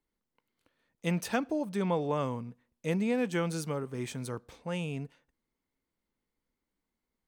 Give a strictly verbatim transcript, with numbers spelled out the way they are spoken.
In Temple of Doom alone, Indiana Jones's motivations are plain